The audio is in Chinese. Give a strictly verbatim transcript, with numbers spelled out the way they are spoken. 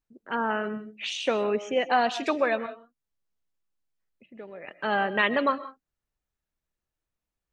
嗯，首先，呃，是中国人吗？是中国人。呃，男的吗？